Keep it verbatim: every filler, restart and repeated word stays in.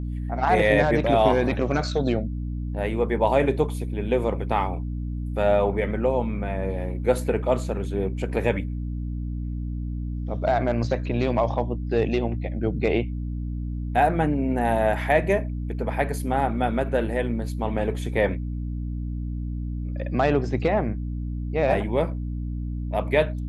انا عارف آه، انها ديكلوف... بيبقى ديكلوفيناك صوديوم. ايوه بيبقى هايلي توكسيك للليفر بتاعهم. ف وبيعمل لهم جاستريك ألسرز بشكل غبي. طب اعمل مسكن ليهم او خافض ليهم كان بيبقى ايه؟ أأمن آه، حاجة بتبقى حاجة اسمها م- مادة اللي هي الم- اسمها الميلوكسيكام. مايلوكزيكام. ياه. أيوه. آه، بجد